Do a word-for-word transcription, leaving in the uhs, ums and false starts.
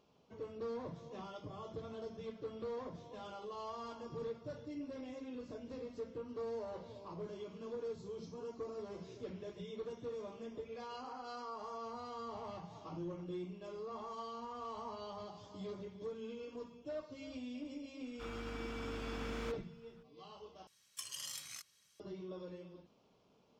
ഞാൻ പ്രാർത്ഥന നടത്തിയിട്ടുണ്ടോ, ഞാൻ അല്ലാഹുവിന്റെ പൊരുത്തത്തിന്റെ മേലിൽ സഞ്ചരിച്ചിട്ടുണ്ടോ, അവിടെയൊന്നും ഒരു സൂക്ഷ്മതക്കുറവ് എന്റെ ജീവിതത്തിൽ വന്നിട്ടില്ല. അതുകൊണ്ട് ഇന്നല്ലാഹ യുഹിബ്ബുൽ മുത്തഖീൻ, അല്ലാഹു തആലയുള്ളവരെ